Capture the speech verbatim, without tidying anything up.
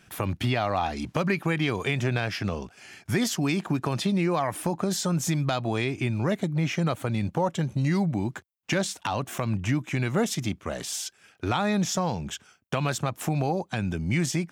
From P R I, Public Radio International. This week we continue our focus on Zimbabwe in recognition of an important new book just out from Duke University Press, Lion Songs, Thomas Mapfumo and the Music